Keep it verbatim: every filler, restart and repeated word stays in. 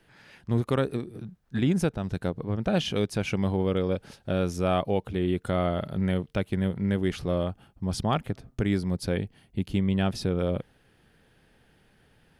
Ну, лінза там така, пам'ятаєш, оця, що ми говорили за Оклі, яка не, так і не, не вийшла в мас-маркет, призму цей, який мінявся...